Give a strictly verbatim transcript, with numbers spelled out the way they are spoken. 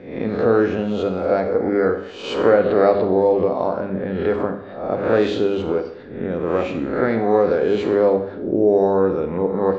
incursions and the fact that we are spread throughout the world in, in different uh, places with, you know, the Russia-Ukraine war, the Israel war, the North